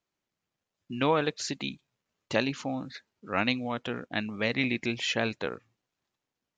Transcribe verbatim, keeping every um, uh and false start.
No electricity, telephones, running water and very little shelter.